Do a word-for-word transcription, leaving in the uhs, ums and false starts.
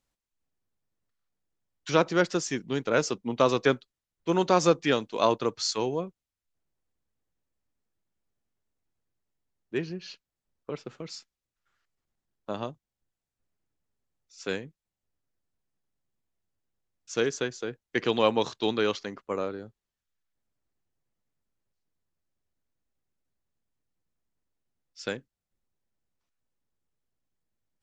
Tu já tiveste assim, não interessa, tu não estás atento, tu não estás atento à outra pessoa. Diz, diz. Força, força. Aham. Sim. Sei, sei, sei. Que aquilo não é uma rotunda e eles têm que parar. É. Sim.